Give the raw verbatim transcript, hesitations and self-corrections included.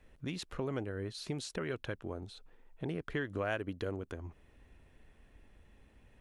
These preliminaries seemed stereotyped ones, and he appeared glad to be done with them.